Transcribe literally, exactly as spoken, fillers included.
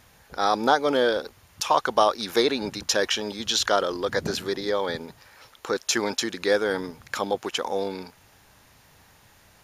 I'm not going to talk about evading detection. You just got to look at this video and put two and two together and come up with your own